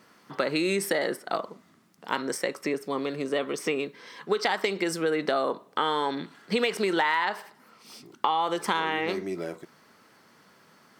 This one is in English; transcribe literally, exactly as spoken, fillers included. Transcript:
But he says, oh, I'm the sexiest woman he's ever seen, which I think is really dope. Um, he makes me laugh all the time. He made me laugh.